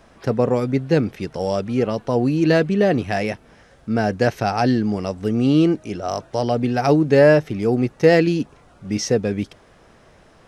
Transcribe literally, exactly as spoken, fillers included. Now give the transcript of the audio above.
التبرع بالدم في طوابير طويلة بلا نهاية، ما دفع المنظمين إلى طلب العودة في اليوم التالي بسبب